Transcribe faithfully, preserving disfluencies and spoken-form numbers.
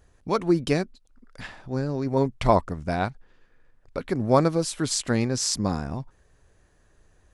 What we get, well, we won't talk of that. But can one of us restrain a smile?